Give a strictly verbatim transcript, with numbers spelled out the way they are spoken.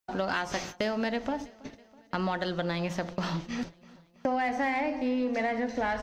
आप लोग आ सकते हो मेरे पास, हम मॉडल बनाएंगे सबको। तो ऐसा है कि मेरा जो क्लास